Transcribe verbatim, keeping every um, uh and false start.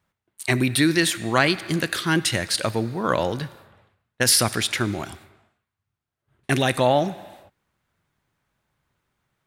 And we do this right in the context of a world that suffers turmoil. And like all